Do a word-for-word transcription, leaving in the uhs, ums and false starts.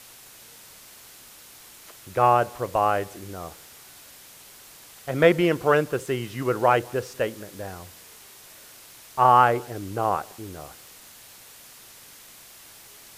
God provides enough. And maybe in parentheses you would write this statement down. I am not enough.